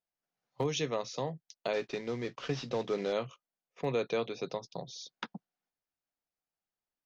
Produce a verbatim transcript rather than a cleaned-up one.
Roger Vincent a été nommé président d'honneur, fondateur de cette instance.